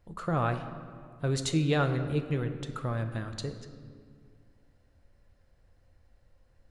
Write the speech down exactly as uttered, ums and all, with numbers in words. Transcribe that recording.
Or cry. I was too young and ignorant to cry about it.